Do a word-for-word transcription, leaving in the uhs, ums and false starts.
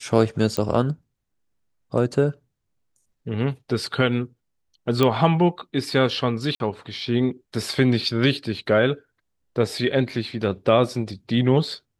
schaue ich mir jetzt auch an heute. Mhm. Das können, also Hamburg ist ja schon sich aufgestiegen. Das finde ich richtig geil, dass sie endlich wieder da sind, die Dinos.